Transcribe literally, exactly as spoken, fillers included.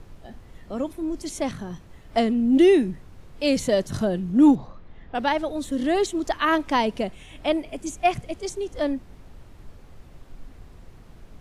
Waarop we moeten zeggen, en nu is het genoeg. Waarbij we ons reus moeten aankijken. En het is echt, het is niet een